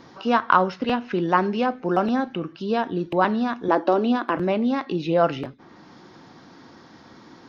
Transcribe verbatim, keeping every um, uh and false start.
Eslovàquia, Àustria, Finlàndia, Polònia, Turquia, Lituània, Letònia, Armènia i Geòrgia.